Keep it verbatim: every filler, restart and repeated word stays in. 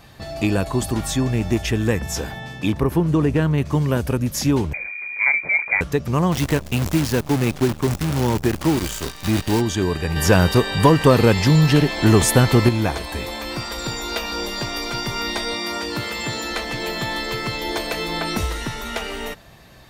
e la costruzione d'eccellenza, il profondo legame con la tradizione tecnologica intesa come quel continuo percorso virtuoso e organizzato volto a raggiungere lo stato dell'arte.